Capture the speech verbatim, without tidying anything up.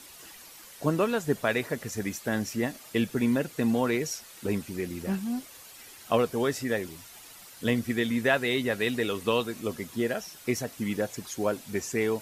Cuando hablas de pareja que se distancia, el primer temor es la infidelidad. Uh-huh. Ahora te voy a decir algo. La infidelidad de ella, de él, de los dos, de lo que quieras, es actividad sexual, deseo,